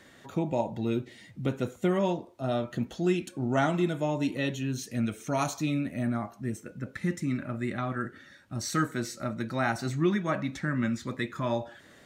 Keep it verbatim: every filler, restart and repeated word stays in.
cobalt blue, but the thorough, uh, complete rounding of all the edges and the frosting and uh, this, the pitting of the outer uh, surface of the glass is really what determines what they call